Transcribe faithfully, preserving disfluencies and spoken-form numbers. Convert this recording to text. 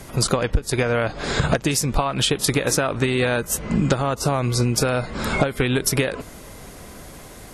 And Scotty put together a, a decent partnership to get us out of the uh, the hard times, and uh, hopefully look to get